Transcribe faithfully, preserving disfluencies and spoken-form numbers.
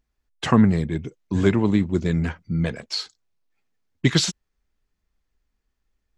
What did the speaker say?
terminated literally within minutes. Because